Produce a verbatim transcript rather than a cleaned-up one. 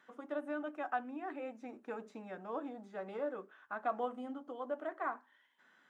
Eu fui trazendo aque a minha rede que eu tinha no Rio de Janeiro, acabou vindo toda pra cá.